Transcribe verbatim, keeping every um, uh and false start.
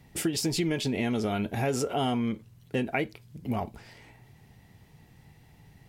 For since you mentioned Amazon, has um and I well